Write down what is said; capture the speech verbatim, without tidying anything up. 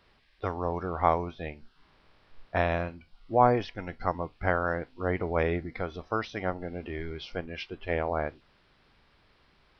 the rotor housing. And why is going to come apparent right away, because the first thing I'm going to do is finish the tail end.